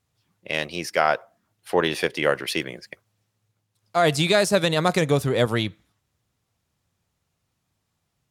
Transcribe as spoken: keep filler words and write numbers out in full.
and he's got forty to fifty yards receiving in this game. All right. Do you guys have any? I'm not going to go through every